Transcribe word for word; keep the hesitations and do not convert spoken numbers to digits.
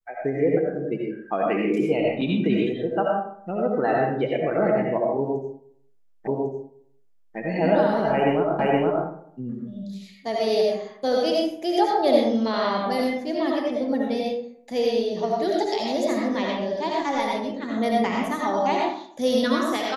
Vì thế mà cái việc hội thị dễ dàng kiếm tiền trên TikTok nó rất là đơn giản và rất là nhanh gọn luôn. Luôn. Bạn thấy hay Đúng đó, rất rồi. là hay luôn á, hay luôn á. Ừ. Ừ. Tại vì từ cái cái góc nhìn mà bên phía marketing của mình đi, thì hồi trước tất cả những sàn thương mại điện tử khác hay là những thằng nền tảng xã hội khác thì nó sẽ